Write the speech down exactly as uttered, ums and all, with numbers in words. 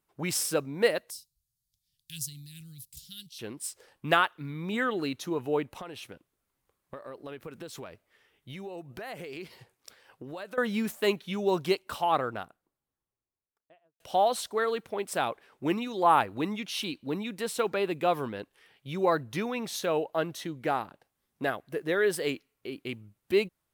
We submit as a matter of conscience, not merely to avoid punishment. Or, or let me put it this way. You obey whether you think you will get caught or not. Paul squarely points out, when you lie, when you cheat, when you disobey the government, you are doing so unto God. Now, th- there is a, a, a big